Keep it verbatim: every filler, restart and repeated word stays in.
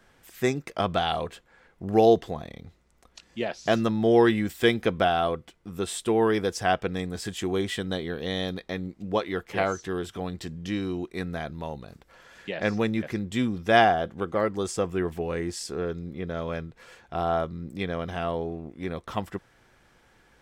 think about role-playing. Yes. And the more you think about the story that's happening, the situation that you're in, and what your character yes. is going to do in that moment. Yes. And when you yes. can do that, regardless of your voice, and you know, and um, you know, and how you know comfortable